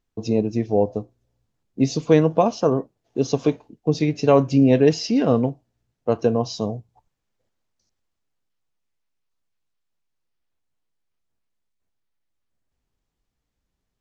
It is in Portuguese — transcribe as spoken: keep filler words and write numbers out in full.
o dinheiro de volta. Isso foi ano passado. Eu só fui conseguir tirar o dinheiro esse ano, pra ter noção.